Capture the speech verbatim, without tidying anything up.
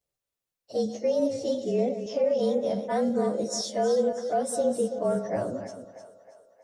A green figure carrying a bundle is shown crossing the foreground.